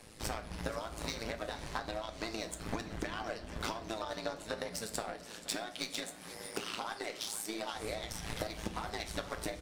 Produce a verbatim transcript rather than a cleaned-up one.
Sorry, there aren't any inhibitor, and there are minions with Baron Kog'Maw lining onto the Nexus turret. Turkey just punished C I S. They punished the protect.